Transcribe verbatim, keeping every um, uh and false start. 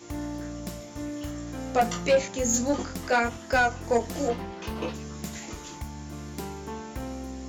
Подпевки звук ка-ка-ко-ку.